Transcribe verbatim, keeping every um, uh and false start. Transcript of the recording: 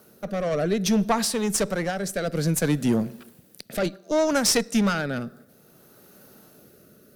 la parola, leggi un passo, inizi a pregare e stai alla presenza di Dio. Fai una settimana